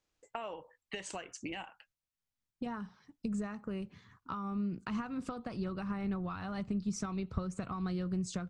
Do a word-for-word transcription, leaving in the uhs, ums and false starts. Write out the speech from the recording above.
oh, this lights me up. Yeah, exactly. Um, I haven't felt that yoga high in a while. I think you saw me post that all my yoga instructors